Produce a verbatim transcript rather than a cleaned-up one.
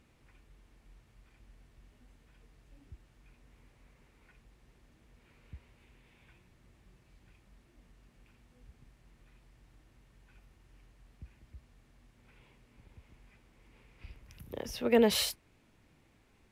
So we're gonna